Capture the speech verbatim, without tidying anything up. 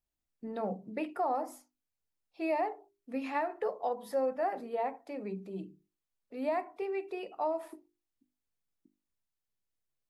No, because here we have to observe the reactivity. Reactivity of